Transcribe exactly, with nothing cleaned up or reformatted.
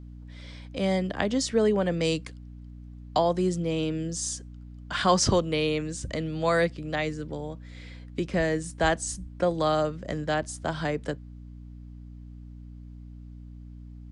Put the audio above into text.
And I just really want to make all these names household names and more recognizable, because that's the love and that's the hype that